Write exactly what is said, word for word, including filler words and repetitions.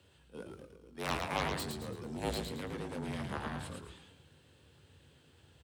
uh, the arts and the music and everything that we have to offer.